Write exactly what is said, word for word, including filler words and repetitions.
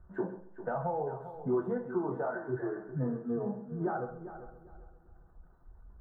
种，然后有些植物下就是那那种压的压的。